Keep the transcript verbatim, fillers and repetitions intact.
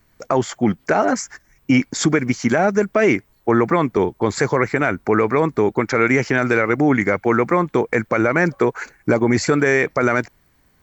auscultadas y supervigiladas del país. Por lo pronto, Consejo Regional, por lo pronto, Contraloría General de la República, por lo pronto, el Parlamento, la Comisión de Parlamentaria